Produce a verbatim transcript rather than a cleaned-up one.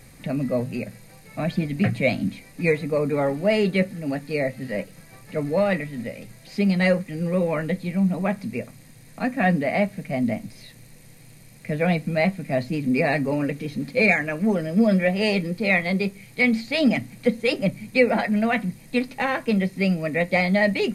time ago here. I see the big change. Years ago, they were way different than what they are today. They're wilder today, singing out and roaring that you don't know what to be on. I call them the African dance. Because they're only from Africa, I see them, they are going like this and tearing and wool and wool their head and tearing, and they, they're singing, they're singing. They, I don't know what, they're talking to sing when they're down. They're big